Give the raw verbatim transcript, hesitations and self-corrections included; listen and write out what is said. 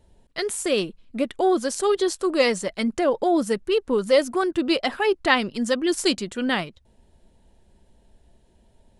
and say, "Get all the soldiers together and tell all the people there's going to be a high time in the Blue City tonight."